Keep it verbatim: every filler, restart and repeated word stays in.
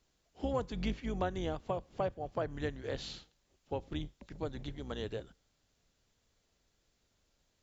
Who want to give you money ah, five five point five million U S for free? People want to give you money like that.